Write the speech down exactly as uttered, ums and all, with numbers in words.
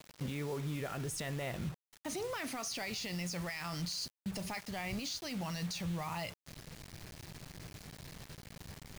you or you to understand them? I think my frustration is around the fact that I initially wanted to write